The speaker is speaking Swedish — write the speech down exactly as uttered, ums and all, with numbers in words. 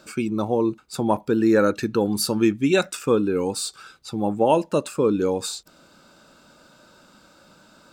för innehåll som appellerar till de som vi vet följer oss, som har valt att följa oss.